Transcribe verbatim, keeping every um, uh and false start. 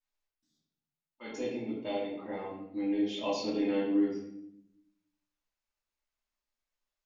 By taking the batting crown, Manouche also denied Ruth.